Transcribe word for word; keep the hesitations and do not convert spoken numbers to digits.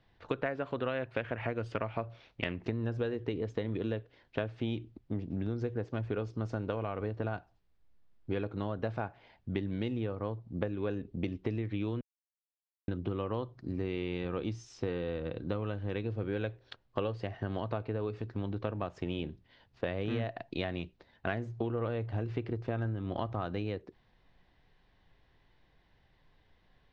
فكنت عايز اخد رايك في اخر حاجه الصراحه. يعني يمكن الناس بدات تيأس تاني، بيقول لك مش عارف، في مش- بدون ذكر اسماء، في راس مثلا دوله عربيه طلع بيقول لك ان هو دفع بالمليارات بل وال- بالتريليون الدولارات لرئيس آه، دولة خارجية. فبيقول لك خلاص يعني احنا المقاطعة كده وقفت لمدة أربع سنين. مم. فهي يعني أنا عايز أقول رأيك، هل فكرة فعلا المقاطعة ديت